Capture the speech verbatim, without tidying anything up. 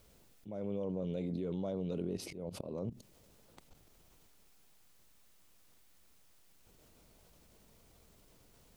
Maymun ormanına gidiyorum. Maymunları besliyorum falan.